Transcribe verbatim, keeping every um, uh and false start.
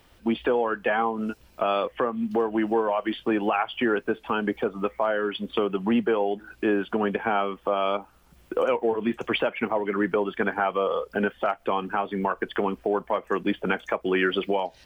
We still are down uh, from where we were, obviously, last year at this time because of the fires. And so the rebuild is going to have, uh, or at least the perception of how we're going to rebuild is going to have a, an effect on housing markets going forward, probably for at least the next couple of years as well.